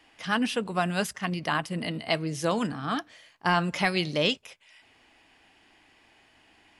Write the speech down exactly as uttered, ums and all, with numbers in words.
amerikanische Gouverneurskandidatin in Arizona, ähm, Kari Lake,